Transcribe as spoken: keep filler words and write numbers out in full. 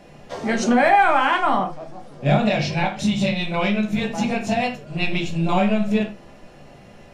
Jetzt schnell, aber auch noch. Ja, der schnappt sich eine neunundvierziger Zeit, nämlich neunundvierzig.